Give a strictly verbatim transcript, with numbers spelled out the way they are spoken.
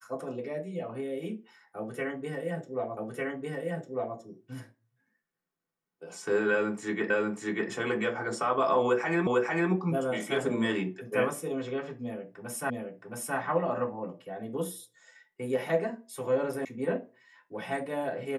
الخطوة اللي جاية دي أو هي إيه، أو بتعمل بيها إيه هتقول على أو بتعمل بيها إيه هتقول على طول. بس لا، ده انت جا- لا، ده انت جا- شكلك جايب حاجه صعبه، او الحاجه دي، او الحاجه دي ممكن لا مش لا مش جايه في سهلة دماغي، انت أنت فاهم. بس اللي مش جاي في دماغك، بس دماغك بس هحاول أقربها لك يعني. بص، هي حاجة صغيرة زي كبيرة، وحاجة هي